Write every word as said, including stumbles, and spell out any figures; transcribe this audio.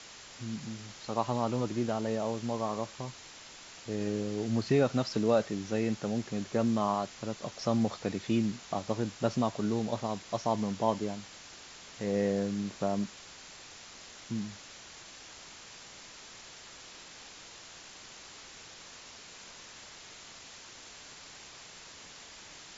م- م. بصراحة معلومة جديدة عليا، أول مرة أعرفها. إيه، ومثيرة في نفس الوقت، ازاي انت ممكن تجمع ثلاث أقسام مختلفين، أعتقد بسمع كلهم أصعب أصعب من بعض يعني. إيه، ف م-